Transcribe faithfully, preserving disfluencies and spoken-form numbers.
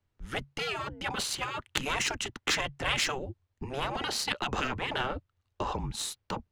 वित्तीयोद्यमस्य केषुचित् क्षेत्रेषु नियमनस्य अभावेन अहं स्तब्धः।